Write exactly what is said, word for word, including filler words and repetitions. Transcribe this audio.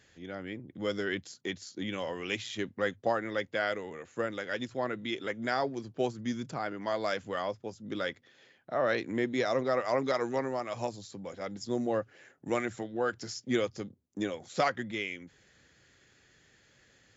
You know what I mean? Whether it's it's you know a relationship like partner like that or a friend, like I just want to be like now was supposed to be the time in my life where I was supposed to be like, all right, maybe I don't gotta I don't gotta run around and hustle so much. I just no more running from work to you know to you know soccer games.